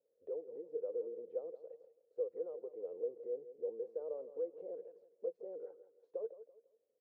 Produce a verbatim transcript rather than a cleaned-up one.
don't visit other leading job sites. So if you're not looking on LinkedIn, you'll miss out on great candidates like Sandra. Start